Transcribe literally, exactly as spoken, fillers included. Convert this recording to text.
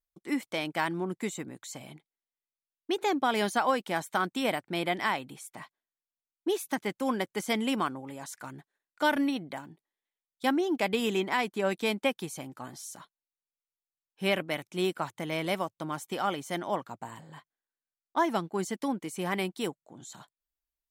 yhteenkään mun kysymykseen. Miten paljon sä oikeastaan tiedät meidän äidistä? Mistä te tunnette sen limanuljaskan, Karniddan? Ja minkä diilin äiti oikein teki sen kanssa? Herbert liikahtelee levottomasti Alicen olkapäällä, aivan kuin se tuntisi hänen kiukkunsa.